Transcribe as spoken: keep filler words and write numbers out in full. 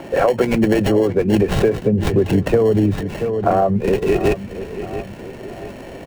helping individuals that need assistance with utilities. Um, it, it, it,